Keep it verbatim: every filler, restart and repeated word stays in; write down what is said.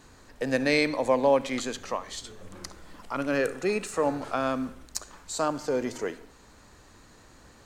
in the name of our Lord Jesus Christ. And I'm going to read from um, Psalm thirty-three.